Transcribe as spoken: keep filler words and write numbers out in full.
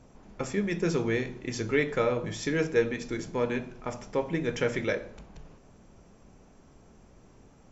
A few metres away is a grey car with serious damage to its bonnet after toppling a traffic light.